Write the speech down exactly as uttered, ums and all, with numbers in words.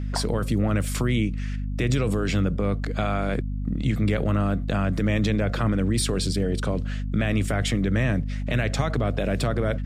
So, or if you want a free digital version of the book, uh, you can get one on uh, demand gen dot com in the resources area. It's called Manufacturing Demand. And I talk about that. I talk about